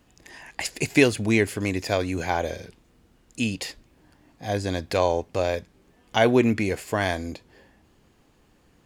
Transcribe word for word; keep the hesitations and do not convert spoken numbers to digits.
it feels weird for me to tell you how to eat as an adult, but I wouldn't be a friend